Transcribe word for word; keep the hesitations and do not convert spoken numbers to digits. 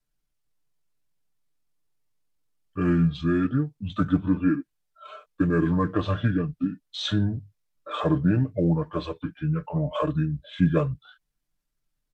¿En serio? ¿Usted qué prefiere? ¿Tener una casa gigante sin jardín o una casa pequeña con un jardín gigante?